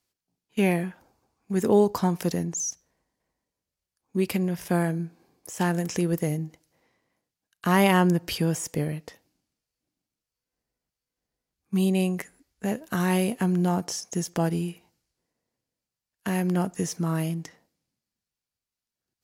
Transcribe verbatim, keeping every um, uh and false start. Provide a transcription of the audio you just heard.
Here, with all confidence, we can affirm silently within, I am the pure spirit, meaning that I am not this body, I am not this mind,